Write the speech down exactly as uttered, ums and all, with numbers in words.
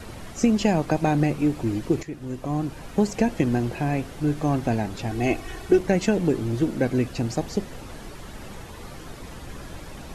Xin chào các ba mẹ yêu quý của chuyện nuôi con, podcast về mang thai, nuôi con và làm cha mẹ, được tài trợ bởi ứng dụng đặt lịch chăm sóc sức